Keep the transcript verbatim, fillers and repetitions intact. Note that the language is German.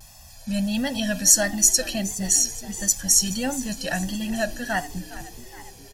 Wir nehmen Ihre Besorgnis zur Kenntnis, und das Präsidium wird die Angelegenheit beraten.